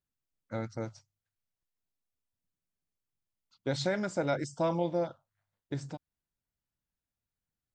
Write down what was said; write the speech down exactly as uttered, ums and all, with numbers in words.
Evet, evet. Ya şey mesela İstanbul'da